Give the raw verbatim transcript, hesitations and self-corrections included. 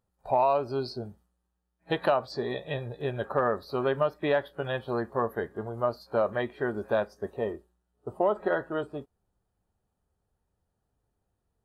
pauses and hiccups in, in the curves. So they must be exponentially perfect, and we must uh, make sure that that's the case. The fourth characteristic